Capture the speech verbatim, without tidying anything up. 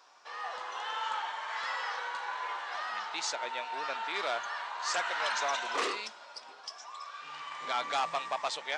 Mintis sa kanyang unang tira. Second one's on the way. Gagapang papasok yan.